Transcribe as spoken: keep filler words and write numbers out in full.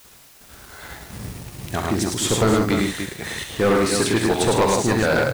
nějakým způsobem bych chtěl vysvětlit, o co vlastně jde.